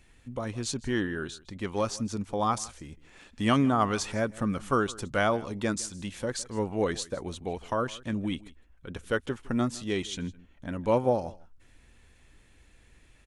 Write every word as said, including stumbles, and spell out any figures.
by his superiors to give lessons in philosophy, the young novice had from the first to battle against the defects of a voice that was both harsh and weak, a defective pronunciation, and above all,